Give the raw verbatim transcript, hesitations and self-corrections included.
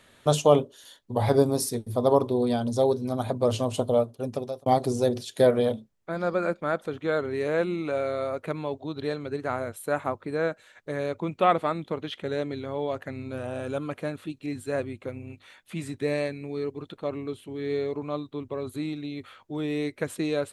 ناشونال وبحب ميسي، فده برضو يعني زود ان انا احب برشلونه بشكل اكبر. انت بدات معاك ازاي بتشجيع الريال؟ انا بدات معايا بتشجيع الريال، آه، كان موجود ريال مدريد على الساحه وكده. آه، كنت اعرف عنه طرطيش كلام، اللي هو كان آه، لما كان في الجيل الذهبي كان في زيدان وروبرتو كارلوس ورونالدو البرازيلي وكاسياس